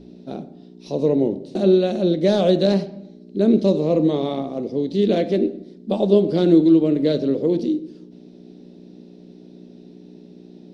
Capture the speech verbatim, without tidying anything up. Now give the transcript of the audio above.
حضرموت. القاعدة لم تظهر مع الحوثي، لكن بعضهم كانوا يقولوا بنقاتل الحوثي